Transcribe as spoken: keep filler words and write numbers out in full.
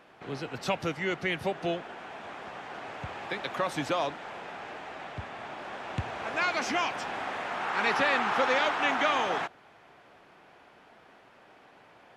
Was at the top of European football. I think the cross is on. And now the shot! And it's in for the opening goal.